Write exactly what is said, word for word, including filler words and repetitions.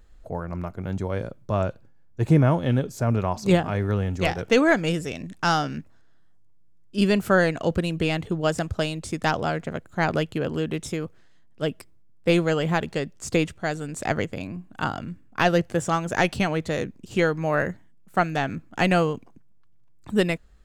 core and I'm not going to enjoy it. But they came out and it sounded awesome. Yeah. I really enjoyed yeah, it. They were amazing. Um, even for an opening band who wasn't playing to that large of a crowd, like you alluded to, like they really had a good stage presence, everything. Um, I liked the songs. I can't wait to hear more from them. I know the Nick